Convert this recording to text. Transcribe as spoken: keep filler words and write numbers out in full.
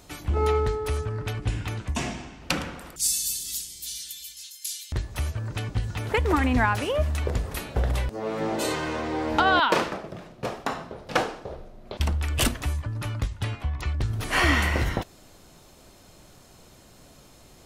Good morning, Robbie. Ah!